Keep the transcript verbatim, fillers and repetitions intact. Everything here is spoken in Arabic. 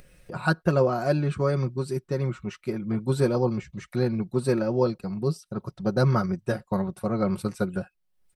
حتى لو اقل شويه من الجزء التاني مش مشكله، من الجزء الاول مش مشكله، ان الجزء الاول كان، بص انا كنت بدمع من الضحك وانا بتفرج على المسلسل ده.